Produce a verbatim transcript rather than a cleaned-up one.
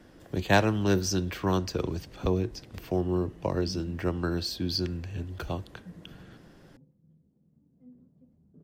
McAdam lives in Toronto with poet and former Barzin drummer Susan Hancock.